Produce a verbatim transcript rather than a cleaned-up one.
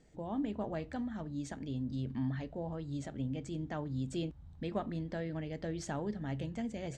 如果美國為今後二十年而唔係過去二十年嘅戰鬥而戰，美國面對我哋嘅對手同埋競爭者嘅